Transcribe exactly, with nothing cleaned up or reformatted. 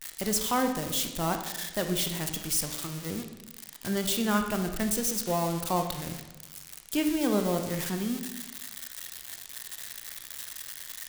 It is hard, though, she thought, that we should have to be so hungry. And then she knocked on the princess's wall and called to her, "Give me a little of your honey."